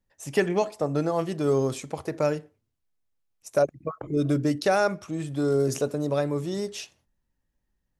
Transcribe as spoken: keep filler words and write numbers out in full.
C'est quel joueur qui t'a donné envie de supporter Paris? C'était à l'époque de Beckham, plus de Zlatan Ibrahimovic.